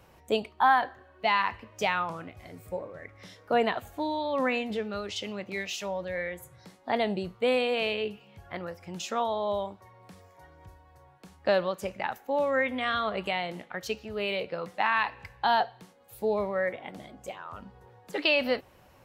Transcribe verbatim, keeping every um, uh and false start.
Think up, back, down, and forward. Going that full range of motion with your shoulders. Let them be big and with control. Good, we'll take that forward now. Again, articulate it, go back, up, forward, and then down. It's okay if it